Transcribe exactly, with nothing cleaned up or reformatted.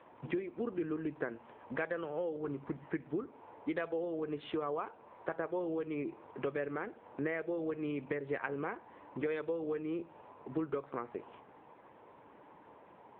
joyi ɓurɗi lollude tan gadano o woni pitbull, ɗiɗaɓo o woni chihuahua, tataɓo o woni doberman, nayaɓo o woni berger allemand, joyaɓo o woni bulldog français.